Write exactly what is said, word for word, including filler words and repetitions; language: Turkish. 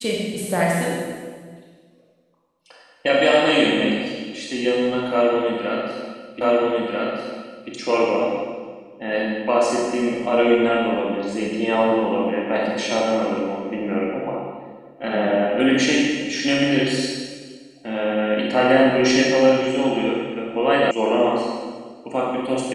şey istersin? Ya bir ana yemek, işte yanına karbonhidrat, bir karbonhidrat, bir çorba, e, bahsettiğim ara öğünler de olabilir, zeytinyağlı da olabilir, belki dışarıdan alırım onu bilmiyorum ama e, öyle bir şey düşünebiliriz. E, İtalyan bruschettaları güzel oluyor ve kolay da zorlamaz. Ufak bir tost